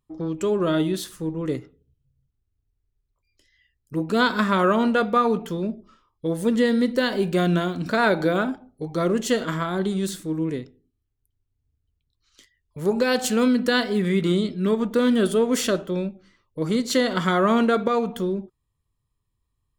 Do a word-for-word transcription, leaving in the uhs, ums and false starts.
Oruguuto rwa yusufu rure ruga aha rawundi abawutu ovugire mita igana nkaaga ogarukye ahari yusufu rure. Vuga kilomita ibiri n'obutonyezo bushatu ohikye aha rawundi abawutu